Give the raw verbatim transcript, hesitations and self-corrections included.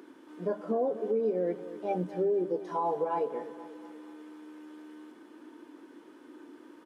The colt reared and threw the tall rider.